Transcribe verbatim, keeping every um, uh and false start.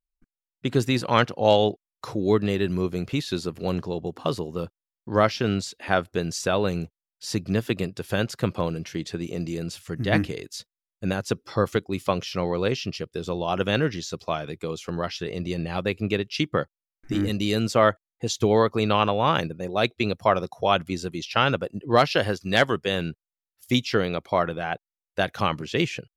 because these aren't all coordinated moving pieces of one global puzzle. The Russians have been selling significant defense componentry to the Indians for mm-hmm. decades, and that's a perfectly functional relationship. There's a lot of energy supply that goes from Russia to India. Now they can get it cheaper. The mm-hmm. Indians are historically non-aligned, and they like being a part of the Quad vis-a-vis China, but Russia has never been featuring a part of that that conversation.